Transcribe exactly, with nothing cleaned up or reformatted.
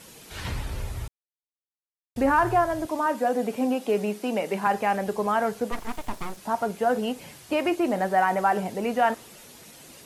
बिहार के आनंद कुमार जल्द दिखेंगे केबीसी में। बिहार के आनंद कुमार और सुपर संस्थापक जल्द ही केबीसी में नजर आने वाले हैं। मिली जान